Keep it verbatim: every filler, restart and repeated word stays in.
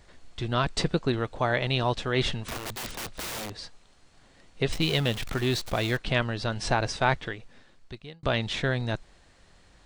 do not typically require any alteration for use. If the image produced by your camera is unsatisfactory, begin by ensuring that